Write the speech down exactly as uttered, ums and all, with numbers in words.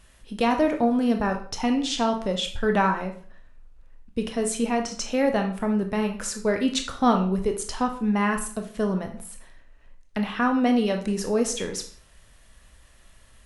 He gathered only about ten shellfish per dive, because he had to tear them from the banks where each clung with its tough mass of filaments. And how many of these oysters